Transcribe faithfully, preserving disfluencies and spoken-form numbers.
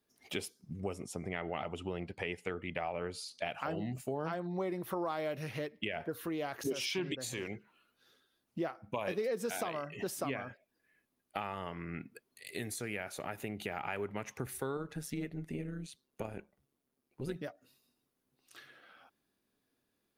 just wasn't something I, I was willing to pay thirty dollars at home I'm, for. I'm waiting for Raya to hit yeah. the free access. It should be soon. Yeah, but I think it's this summer. Uh, this summer. Yeah. Um, and so yeah, so I think yeah, I would much prefer to see it in theaters, but we'll see. Yeah.